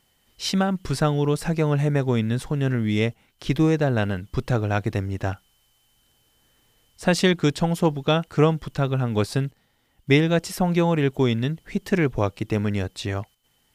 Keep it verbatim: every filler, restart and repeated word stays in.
심한 부상으로 사경을 헤매고 있는 소년을 위해 기도해달라는 부탁을 하게 됩니다. 사실 그 청소부가 그런 부탁을 한 것은 매일같이 성경을 읽고 있는 휘트를 보았기 때문이었지요.